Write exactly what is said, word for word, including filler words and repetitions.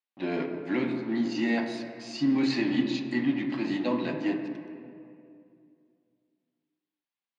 de Volodymyr Cimošević, élu du président de la Diète.